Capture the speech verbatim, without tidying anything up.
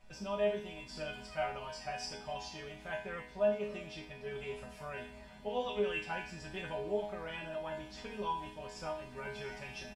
It's not everything in Surfers Paradise has to cost you. In fact, there are plenty of things you can do here for free. All it really takes is a bit of a walk around, and it won't be too long before something grabs your attention.